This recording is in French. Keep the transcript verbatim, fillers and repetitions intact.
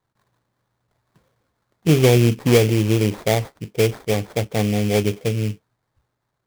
Il avait pu alléger les charges qui pèsent sur un certain nombre de familles.